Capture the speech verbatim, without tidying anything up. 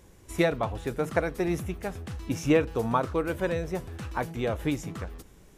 bajo ciertas características y cierto marco de referencia, actividad física.